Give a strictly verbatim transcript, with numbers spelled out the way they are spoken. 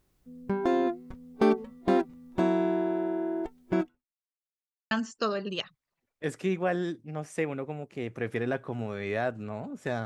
Todo el día. Es que igual, no sé, uno como que prefiere la comodidad, ¿no? O sea,